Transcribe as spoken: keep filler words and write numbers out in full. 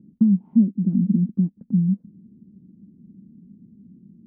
I hate going to Miss Braxton's.